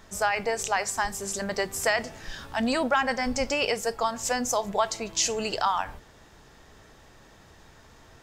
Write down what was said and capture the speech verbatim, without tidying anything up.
Zydus Lifesciences Limited said, "A new brand identity is the confluence of what we truly are."